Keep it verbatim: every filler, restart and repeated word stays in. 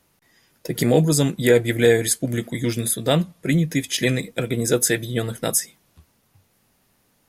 Таким образом, я объявляю Республику Южный Судан принятой в члены Организации Объединенных Наций.